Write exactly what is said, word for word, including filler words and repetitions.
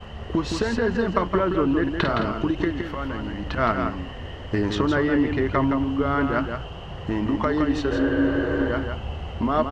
Ku ssente z'empapula zonna ettaano kuliko ebifaananyi bitaano. Ensona y'emikeeka mu Uganda, enduuka y'ebisasi mu Uganda,